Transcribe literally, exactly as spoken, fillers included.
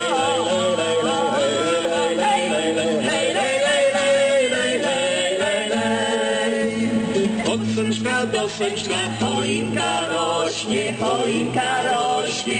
Od sączka do sączka choinka rośnie, choinka rośnie.